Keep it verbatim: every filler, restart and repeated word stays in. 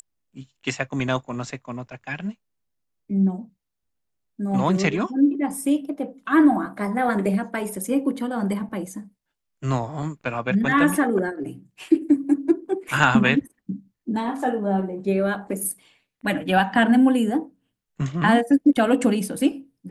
¿Y que se ha combinado con, no sé, con otra carne? No, no, ¿No? ¿En yo, serio? yo mira, sí que te... Ah, no, acá es la bandeja paisa. ¿Sí has escuchado la bandeja paisa? No, pero a ver, Nada cuéntame. saludable. Ah, a ver. Nada saludable. Lleva, pues, bueno, lleva carne molida. Ujú. ¿Has escuchado los chorizos, sí?